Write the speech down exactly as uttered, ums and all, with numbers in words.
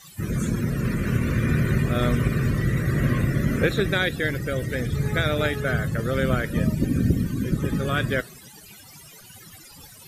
Um, this is nice here in the Philippines. It's kind of laid back. I really like it. It's, it's a lot different.